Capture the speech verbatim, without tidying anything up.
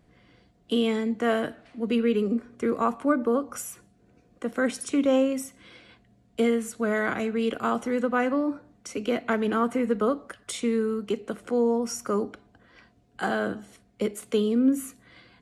And the, we'll be reading through all four books. The first two days is where I read all through the Bible to get, I mean, all through the book to get the full scope of its themes.